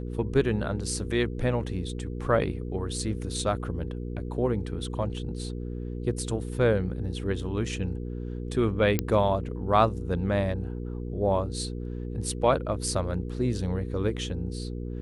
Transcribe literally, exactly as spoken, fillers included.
forbidden under severe penalties to pray or receive the sacrament according to his conscience, yet still firm in his resolution to obey God rather than man, was, in spite of some unpleasing recollections,